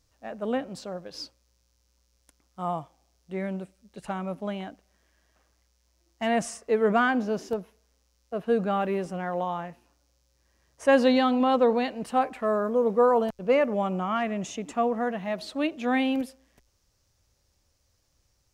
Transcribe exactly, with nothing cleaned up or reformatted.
at the Lenten service uh, during the, the time of Lent. And it's, it reminds us of, of who God is in our life. It says a young mother went and tucked her little girl into bed one night, and she told her to have sweet dreams